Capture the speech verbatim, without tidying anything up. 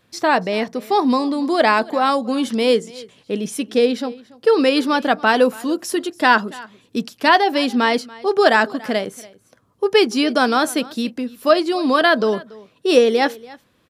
está aberto, formando um buraco há alguns meses. Eles se queixam que o mesmo atrapalha o fluxo de carros e que cada vez mais o buraco cresce. O pedido à nossa equipe foi de um morador e ele afirma